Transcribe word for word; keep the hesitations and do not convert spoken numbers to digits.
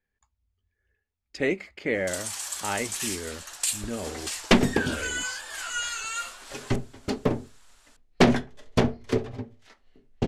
Take care, I hear no noise.